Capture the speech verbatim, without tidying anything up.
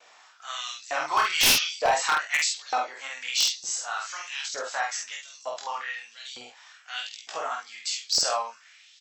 Um, and I'm going to be showing you guys how to export out your animations uh, from After Effects and get them uploaded and ready uh, to be put on YouTube. So